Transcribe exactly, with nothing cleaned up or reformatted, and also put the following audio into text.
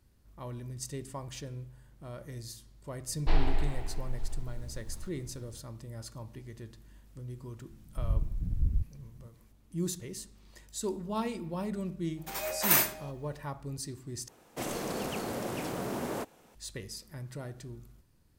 our limit state function uh, is quite simple looking, x one, x two minus x three, instead of something as complicated when we go to uh, U space. So why why don't we see uh, what happens if we space and try to